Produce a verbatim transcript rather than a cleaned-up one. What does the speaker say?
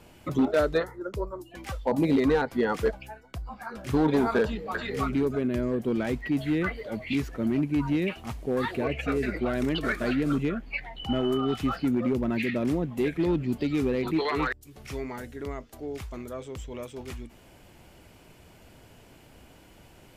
जूते आते हैं, पब्लिक लेने आती है यहाँ पे दूर दूर से। वीडियो पे नए हो तो लाइक कीजिए और प्लीज कमेंट कीजिए आपको और क्या चाहिए, रिक्वायरमेंट बताइए मुझे, मैं वो वो चीज़ की वीडियो बना के डालूंगा। देख लो जूते की वैरायटी, जो मार्केट में आपको पंद्रह सौ सोलह सौ के जूते